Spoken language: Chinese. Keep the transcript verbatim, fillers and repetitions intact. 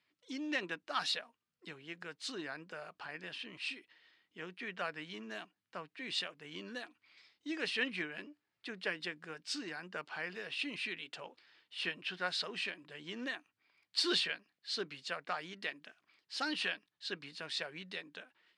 音量的大小有一个自然的排列顺序，由最大的音量到最小的音量，一个选举人就在这个自然的排列顺序里头选出他首选的音量。次选是比较大一点的，三选是比较小一点的，